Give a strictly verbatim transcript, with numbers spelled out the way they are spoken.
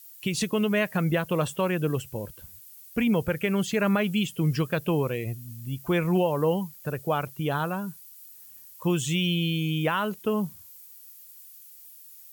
che secondo me ha cambiato la storia dello sport. Primo, perché non si era mai visto un giocatore di quel ruolo, tre quarti ala, così alto,